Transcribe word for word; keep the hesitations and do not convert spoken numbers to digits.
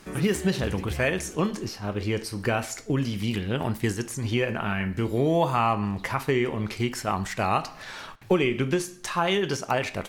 Hier ist Michael Dunkelfels und ich habe hier zu Gast Uli Wiegel und wir sitzen hier in einem Büro, haben Kaffee und Kekse am Start. Uli, du bist Teil des Altstadt